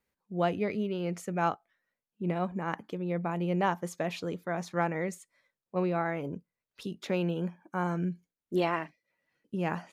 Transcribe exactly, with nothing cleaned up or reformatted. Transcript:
what you're eating. It's about, you know, not giving your body enough, especially for us runners when we are in peak training. Um, yeah. Yeah.